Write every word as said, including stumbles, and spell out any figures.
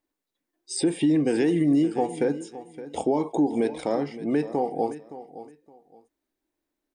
Ce film réunit en fait trois courts-métrages mettant en